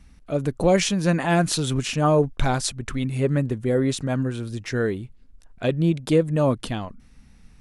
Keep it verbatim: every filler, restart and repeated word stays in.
Of the questions and answers which now passed between him and the various members of the jury, I need give no account.